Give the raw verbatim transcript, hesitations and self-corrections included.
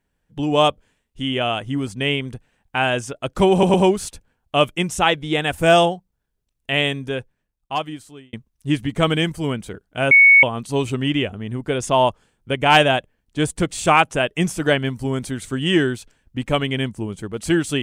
blew up. He uh, he was named as a co-host of Inside the N F L, and uh, obviously he's become an influencer as on social media. I mean, who could have saw the guy that just took shots at Instagram influencers for years becoming an influencer? But seriously,